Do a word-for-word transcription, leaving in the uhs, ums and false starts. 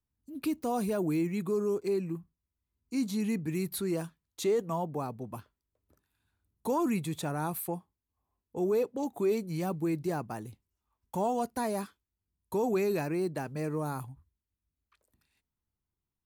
Nkịta ọhịa wee rigoro elu iji ribiritụ ya chee na ọ bụ abụba. Ka o rijuchara afọ, o wee kpọkuo enyi ya bụ edi abalị ka ọ ghọta ya ka o wee ghara ịda merụọ ahụ.